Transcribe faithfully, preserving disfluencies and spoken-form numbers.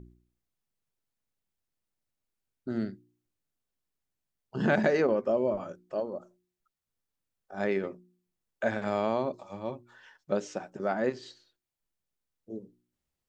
مم. ايوه طبعا طبعا. ايوه. اه اه. بس هتبقى عايش.